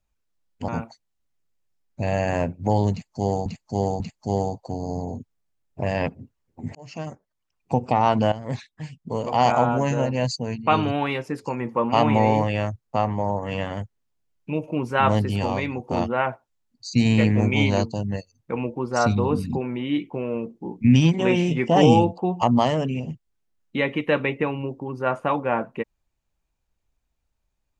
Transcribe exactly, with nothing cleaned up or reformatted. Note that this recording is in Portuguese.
Ah, É, bolo de coco, de coco, de coco, é, poxa, cocada, há algumas cocada, variações de pamonha, vocês comem pamonha aí? pamonha, pamonha, Mucunzá, vocês comem mandioca, mucunzá? Que é sim, com munguzá milho. também, É o mucunzá doce sim, com, mi, com, com milho leite e de farinha, coco. a maioria, E aqui também tem um mucunzá salgado, que é